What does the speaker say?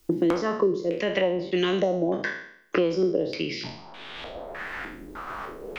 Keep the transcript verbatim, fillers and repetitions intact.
Defineix el concepte tradicional de mot, que és imprecís.